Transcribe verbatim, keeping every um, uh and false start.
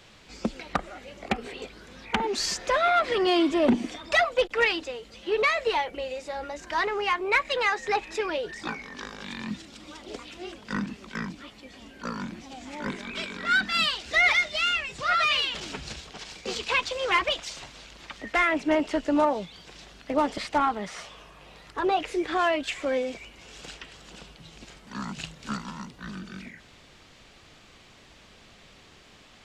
I'm starving, Edith. Don't be greedy. You know the oatmeal is almost gone and we have nothing else left to eat. It's Robbie! Look! Yeah, it's Robbie! Did you catch any rabbits? The Baron's men took them all. They want to starve us. I'll make some porridge for you.